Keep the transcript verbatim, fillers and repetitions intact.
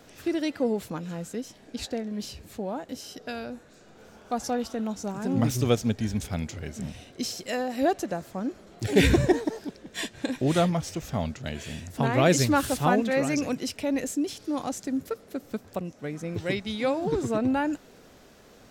Friederike Hofmann heiße ich. Ich stelle mich vor. Ich, äh, was soll ich denn noch sagen? Machst du was mit diesem Fundraising? Ich äh, hörte davon. Oder machst du Fundraising? Nein, ich mache Fundraising, Fundraising und ich kenne es nicht nur aus dem Fundraising Radio, sondern